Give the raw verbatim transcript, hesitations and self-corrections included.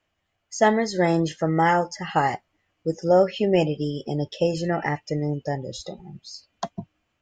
Summers range from mild to hot, with low humidity and occasional afternoon thunderstorms.